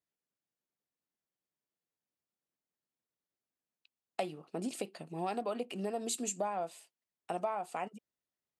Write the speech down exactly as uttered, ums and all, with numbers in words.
أيوه، ما دي الفكرة، ما هو أنا باقول لِك إن أنا مش مش باعرف، أنا باعرف عندي